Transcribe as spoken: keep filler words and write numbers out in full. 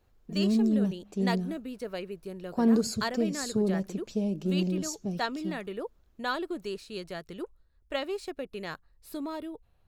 దేశంలోని నగ్న బీజ వైవిధ్యంలో గల అరవై నాలుగు జాతులు, వీటిలో తమిళనాడులో నాలుగు దేశీయ జాతులు, ప్రవేశపెట్టిన సుమారు